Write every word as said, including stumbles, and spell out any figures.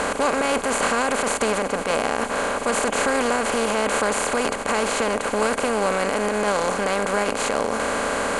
What made this harder for Stephen to bear was the true love he had for a sweet, patient, working woman in the mill named Rachel.